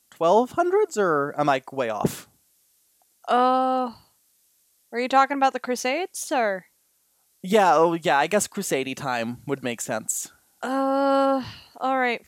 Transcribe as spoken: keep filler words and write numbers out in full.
twelve hundreds, or am I way off? Uh, were you talking about the Crusades, or? Yeah, oh yeah, I guess Crusade time would make sense. Uh, alright,